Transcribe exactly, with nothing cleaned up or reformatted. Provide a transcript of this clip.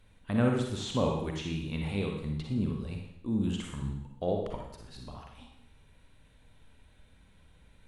I noticed the smoke, which he inhaled continually, oozed from all parts of his body.